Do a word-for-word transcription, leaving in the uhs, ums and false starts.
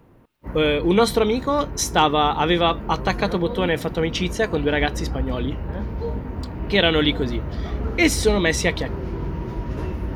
Eh, un nostro amico stava, aveva attaccato bottone e fatto amicizia con due ragazzi spagnoli che erano lì così e si sono messi a chiacchierare.